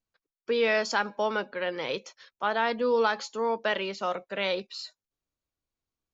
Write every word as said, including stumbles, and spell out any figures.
pears and pomegranate, but I do like strawberries or grapes.